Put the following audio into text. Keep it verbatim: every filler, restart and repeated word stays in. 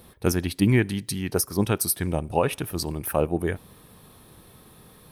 tatsächlich Dinge, die, die das Gesundheitssystem dann bräuchte für so einen Fall, wo wir